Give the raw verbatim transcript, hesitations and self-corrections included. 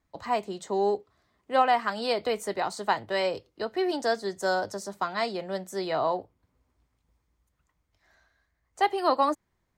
派提出。肉类行业对此表示反对，有批评者指责这是妨碍言论自由。在苹果公司